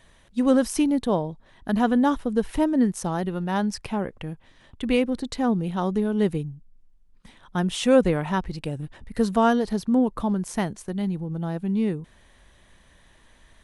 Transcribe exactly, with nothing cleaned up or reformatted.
You will have seen it all, and have enough of the feminine side of a man's character to be able to tell me how they are living. I'm sure they are happy together, because Violet has more common sense than any woman I ever knew.